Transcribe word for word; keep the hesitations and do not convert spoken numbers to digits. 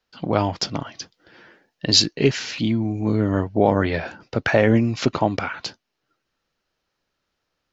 well tonight, as if you were a warrior preparing for combat.